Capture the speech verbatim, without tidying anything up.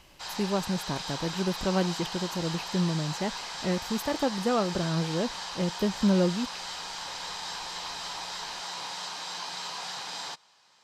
swój własny startup, jak żeby wprowadzić jeszcze to, co robisz w tym momencie. Twój startup działa w branży technologii